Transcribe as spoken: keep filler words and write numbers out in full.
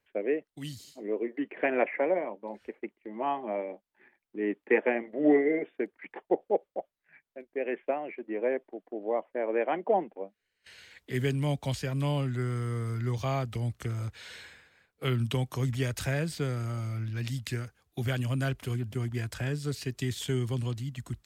vous savez. Oui. Le rugby craint la chaleur, donc effectivement, euh, les terrains boueux, c'est plutôt intéressant, je dirais, pour pouvoir faire des rencontres. Événement concernant le l'Aura, donc, euh, euh, donc rugby à treize, euh, la Ligue Auvergne-Rhône-Alpes de rugby à treize, c'était ce vendredi du, coup,